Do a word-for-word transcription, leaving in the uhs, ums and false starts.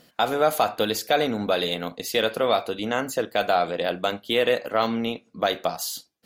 Aveva fatto le scale in un baleno e si era trovato dinanzi al cadavere al banchiere Romney Bypass.